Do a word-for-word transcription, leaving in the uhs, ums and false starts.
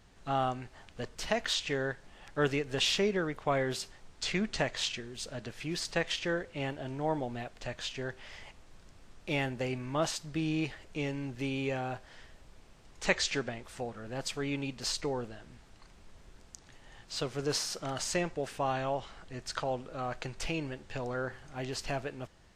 Um, the texture, or the, the shader requires two textures, a diffuse texture and a normal map texture, and they must be in the uh, texture bank folder. That's where you need to store them. So for this uh, sample file, it's called uh, containment pillar. I just have it in a